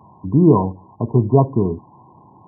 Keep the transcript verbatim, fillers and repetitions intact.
Deal a trajectory.